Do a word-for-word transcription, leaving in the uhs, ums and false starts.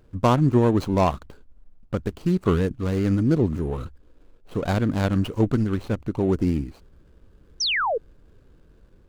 The bottom drawer was locked, but the key for it lay in the middle drawer, so Adam Adams opened the receptacle with ease.